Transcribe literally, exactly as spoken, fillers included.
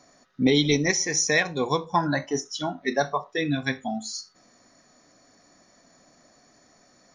Mais il est nécessaire de reprendre la question et d'apporter une réponse.